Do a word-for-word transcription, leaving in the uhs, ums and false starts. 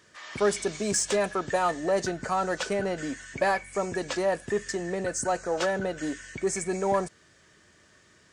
First to be Stanford-bound legend Connor Kennedy, back from the dead, fifteen minutes like a remedy. This is the norm.